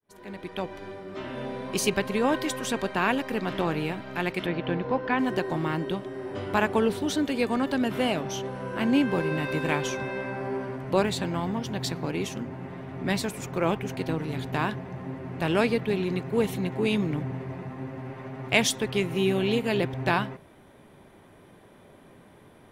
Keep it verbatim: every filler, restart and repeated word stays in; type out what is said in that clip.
Επιτόπου. Οι συμπατριώτες τους από τα άλλα κρεματόρια, αλλά και το γειτονικό Κάναντα Κομάντο, παρακολουθούσαν τα γεγονότα με δέος, ανήμποροι να αντιδράσουν. Μπόρεσαν όμως να ξεχωρίσουν, μέσα στους κρότους και τα ουρλιαχτά, τα λόγια του ελληνικού εθνικού ύμνου. Έστω και δύο λίγα λεπτά